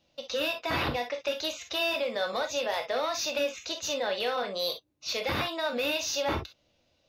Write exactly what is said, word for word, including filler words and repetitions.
形態学的スケールの文字は動詞です。基地のように主題の名詞は